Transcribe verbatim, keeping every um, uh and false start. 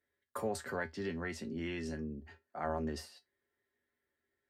course corrected in recent years and are on this